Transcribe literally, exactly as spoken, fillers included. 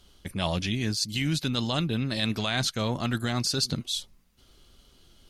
Technology is used in the London and Glasgow underground systems.